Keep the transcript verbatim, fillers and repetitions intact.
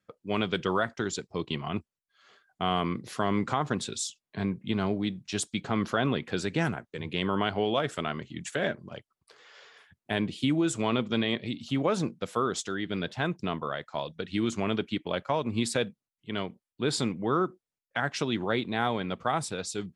one of the directors at Pokemon um, from conferences. And, you know, we'd just become friendly because, again, I've been a gamer my whole life and I'm a huge fan. Like, and he was one of the name. He, he wasn't the first or even the tenth number I called, but he was one of the people I called. And he said, you know, listen, we're actually right now in the process of